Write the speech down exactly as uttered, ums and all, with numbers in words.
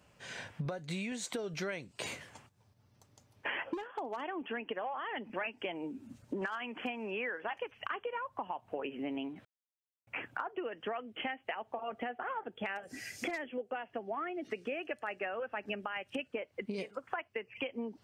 But do you still drink? No, I don't drink at all. I haven't drank in nine, ten years. I get I get alcohol poisoning. I'll do a drug test, alcohol test. I'll have a ca casual glass of wine at the gig if I go, if I can buy a ticket. It, yeah. it looks like it's getting